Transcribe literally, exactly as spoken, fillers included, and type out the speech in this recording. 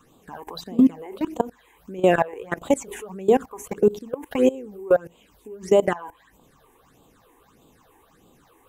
la rétention avec un adulte, hein, mais euh, et après c'est toujours meilleur quand c'est eux qui l'ont fait ou euh, qui nous aident à